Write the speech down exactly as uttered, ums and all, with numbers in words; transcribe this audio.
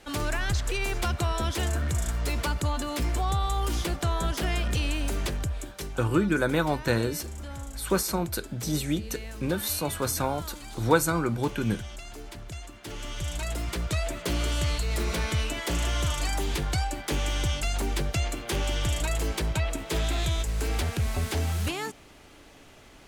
Мурашки по коже, ты походу по уши тоже и... Rue de la Mérantaise, soixante-dix-huit neuf cent soixante Voisins-le-Bretonneux.